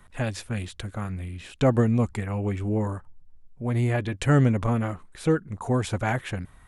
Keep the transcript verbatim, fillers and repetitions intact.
Tad's face took on the stubborn look it always wore when he had determined upon a certain course of action.